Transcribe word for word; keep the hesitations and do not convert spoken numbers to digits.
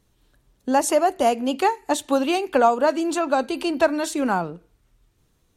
La seva tècnica es podria incloure dins el gòtic internacional.